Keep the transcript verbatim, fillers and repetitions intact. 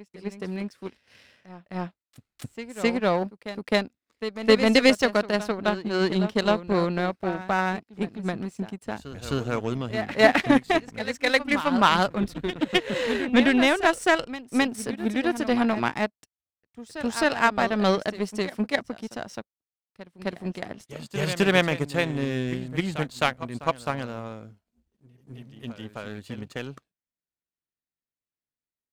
virkelig stemningsfuldt. Ja. ja. Sikkert dog, du kan. Du kan. Det, men, det, det, men det vidste jeg godt, da jeg så dig nede i en kælder på Nørrebro. Bare enkelt mand med sin guitar. Jeg sidder her og rødmer helt. Ja. ja. Det skal ikke blive for meget, undskyld. Men du nævnte også selv, mens vi lytter til det her nummer, at du selv arbejder med, at hvis det fungerer på guitar, så kan det fungere, kan det fungere alt sted. Ja, det er det der med, at man kan tage en øh, hvilken som helst sang, en popsang eller en, en, en, en metal.